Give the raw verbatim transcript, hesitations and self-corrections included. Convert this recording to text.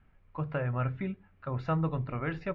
Costa de Marfil, causando controversia